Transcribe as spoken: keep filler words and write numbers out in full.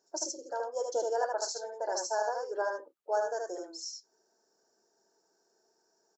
Especificar on viatjaria la persona interessada i durant quant de temps.